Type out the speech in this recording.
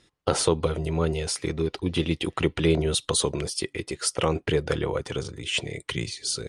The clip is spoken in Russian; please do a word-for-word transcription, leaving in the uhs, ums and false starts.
Особое внимание следует уделить укреплению способности этих стран преодолевать различные кризисы.